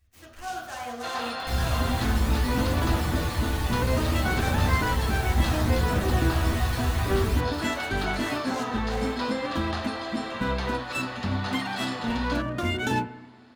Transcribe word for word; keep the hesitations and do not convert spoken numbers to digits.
Suppose I allow you.